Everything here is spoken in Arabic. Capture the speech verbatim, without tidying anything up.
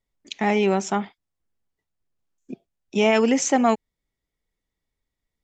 ايوه صح. يا ولسه